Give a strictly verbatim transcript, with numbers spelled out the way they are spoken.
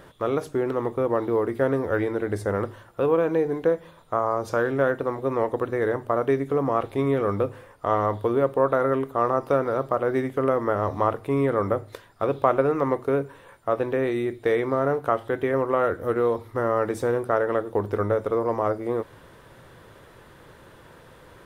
നല്ല സ്പീഡിൽ നമുക്ക് വണ്ടി ഓടിക്കാനും കഴിയുന്നൊരു ഡിസൈനാണ്. അതുപോലെ തന്നെ ഇതിൻ്റെ സൈഡിലായിട്ട് നമുക്ക് നോക്കപ്പെടുത്തേക്ക് അറിയാം പല രീതിക്കുള്ള മാർക്കിങ്ങുകളുണ്ട്. പൊതുവെ അപ്പോളോ ടയറുകളിൽ കാണാത്ത തന്നെ പല രീതിക്കുള്ള മാർക്കിങ്ങുകളുണ്ട്. അത് പലതും നമുക്ക് അതിൻ്റെ ഈ തേയ്മാനം കാൽക്കുലേറ്റ് ചെയ്യാനുള്ള ഒരു ഡിസൈനും കാര്യങ്ങളൊക്കെ കൊടുത്തിട്ടുണ്ട്. എത്രത്തോളം മാർക്കിങ്